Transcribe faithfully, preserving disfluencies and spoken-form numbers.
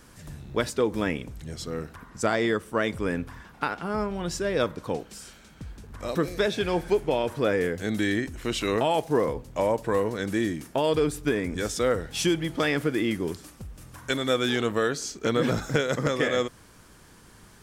West Oak Lane. Yes, sir. Zaire Franklin, I, I don't want to say of the Colts. Uh, Professional football player. Indeed, for sure. All pro. All pro, indeed. All those things. Yes, sir. Should be playing for the Eagles. In another universe. In another, okay. another